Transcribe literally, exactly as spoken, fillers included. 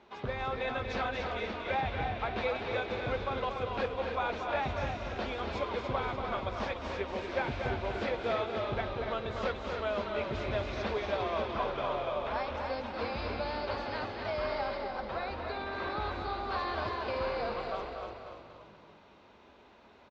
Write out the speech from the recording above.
Down and I'm trying to get back. I gave the grip, I lost a flip for five stacks. Yeah, I'm chucking five, comma six zero, got zero, nigga. Back to running circles around niggas, now we squared up. Hold on. Life's a game, but it's not fair. I break the rules, so I don't care.